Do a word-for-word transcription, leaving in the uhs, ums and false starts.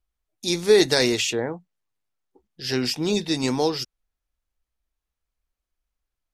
I wydaje się, że już nigdy nie można